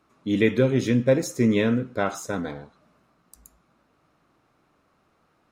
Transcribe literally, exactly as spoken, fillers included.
Il est d'origine palestinienne par sa mère.